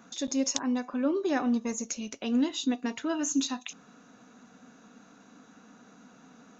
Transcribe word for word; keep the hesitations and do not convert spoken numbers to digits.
studierte an der Columbia-Universität Englisch mit naturwissenschaftlichen